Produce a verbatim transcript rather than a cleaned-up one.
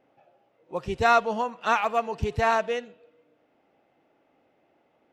وكتابهم أعظم كتاب